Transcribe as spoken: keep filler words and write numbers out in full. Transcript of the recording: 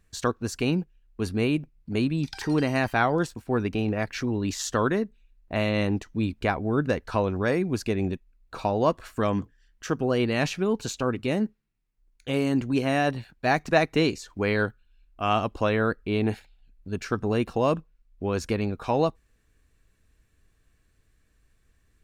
start this game was made maybe two and a half hours before the game actually started. And we got word that Colin Ray was getting the call up from triple A Nashville to start again. And we had back-to-back days where uh, a player in the triple A club was getting a call up